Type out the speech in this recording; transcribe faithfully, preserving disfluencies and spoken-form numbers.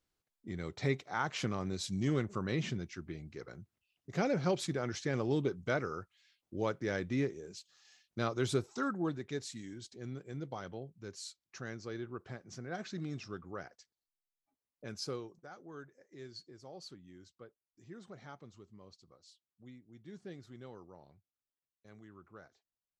you know, take action on this new information that you're being given, it kind of helps you to understand a little bit better what the idea is. Now, there's a third word that gets used in the, in the Bible that's translated repentance, and it actually means regret. And so that word is, is also used, but here's what happens with most of us. We, we do things we know are wrong and we regret.